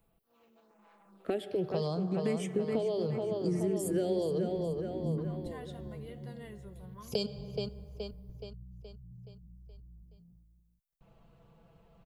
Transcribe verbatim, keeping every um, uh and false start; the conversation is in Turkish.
Kaç gün kalan? beş gün kalalım. İznimizi de alalım. Çarşamba geri döneriz o zaman. Sen, sen, sen, sen, sen, sen, sen.